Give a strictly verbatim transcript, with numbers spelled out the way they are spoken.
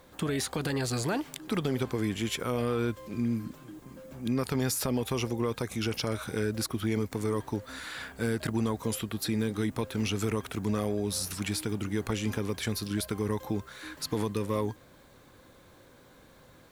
Której składania zeznań? Trudno mi to powiedzieć. A, natomiast samo to, że w ogóle o takich rzeczach e, dyskutujemy po wyroku e, Trybunału Konstytucyjnego i po tym, że wyrok Trybunału z dwudziestego drugiego października dwa tysiące dwudziestego roku spowodował